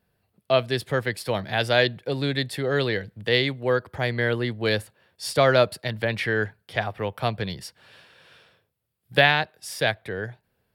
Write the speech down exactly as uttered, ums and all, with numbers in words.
of this perfect storm. As I alluded to earlier, they work primarily with startups and venture capital companies. That sector